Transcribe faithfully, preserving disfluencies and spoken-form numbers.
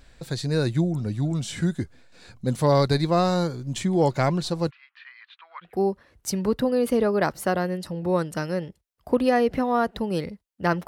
fascineret af julen og julens hygge. Men for da de var tyve år gamle, så var de 진보 통일 세력을 압살하는 정보원장은 코리아의 평화와 통일, 남